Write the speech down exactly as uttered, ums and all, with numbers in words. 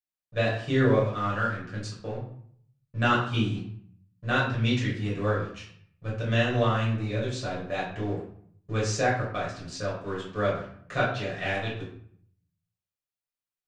that hero of honor and principle, not he, not Dmitry Fyodorovich, but the man lying the other side of that door, who has sacrificed himself for his brother, Katya added with